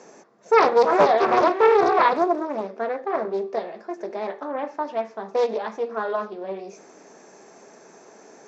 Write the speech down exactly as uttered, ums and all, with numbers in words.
So I'm waited, right? Definitely, I don't know leh. By the time I waited, right, cause the guy like, oh, very fast, very fast. Then you ask him how long he went, is